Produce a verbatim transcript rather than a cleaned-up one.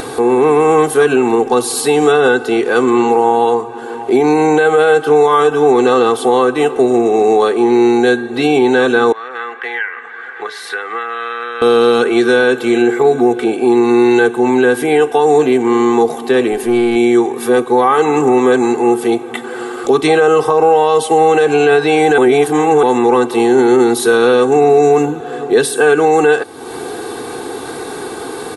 فالمقسمات أمرا إنما توعدون لصادق وإن الدين لواقع والسماء ذات الحبك إنكم لفي قول مختلف يؤفك عنه من أفك قتل الخراصون الذين إثم غمرة ساهون يسألون